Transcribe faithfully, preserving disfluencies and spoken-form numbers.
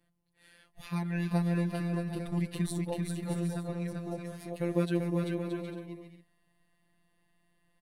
화를 당하는 길로 돌이킬 수 없는 그런 상황이었고 결과적으로